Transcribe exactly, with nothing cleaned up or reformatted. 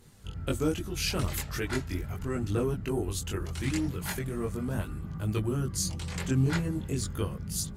A vertical shaft triggered the upper and lower doors to reveal the figure of a man and the words, "Dominion is God's."